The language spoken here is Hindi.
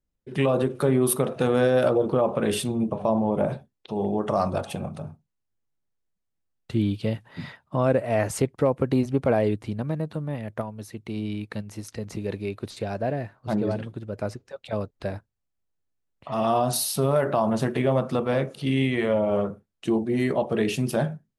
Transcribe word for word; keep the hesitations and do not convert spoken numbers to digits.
लॉजिक का यूज करते हुए अगर कोई ऑपरेशन परफॉर्म हो रहा है तो वो ट्रांजैक्शन होता है। ठीक है। और एसिड प्रॉपर्टीज भी पढ़ाई हुई थी ना मैंने, तो मैं एटॉमिसिटी कंसिस्टेंसी करके कुछ याद आ रहा है, हाँ उसके जी। बारे में कुछ बता सकते हो क्या होता है? आ, सर एटॉमिसिटी का मतलब है कि अ, जो भी ऑपरेशंस हैं